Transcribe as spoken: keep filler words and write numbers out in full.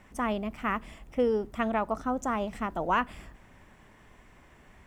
ใจนะคะคือทางเราก็เข้าใจค่ะแต่ว่า